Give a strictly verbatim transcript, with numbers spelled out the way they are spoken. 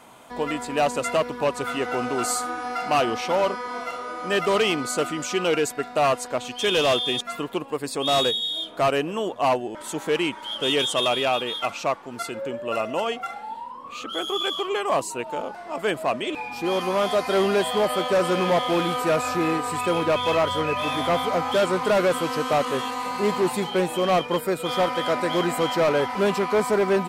condițiile astea statul poate să fie condus mai ușor. Ne dorim să fim și noi respectați ca și celelalte structuri profesionale care nu au suferit tăieri salariale așa cum se întâmplă la noi și pentru drepturile noastre, că avem familie. Și ordonanța trei unu nu afectează numai poliția și sistemul de apărare și ordine public, afectează întreaga societate, inclusiv pensionari, profesori și alte categorii sociale. Noi încercăm să revendicăm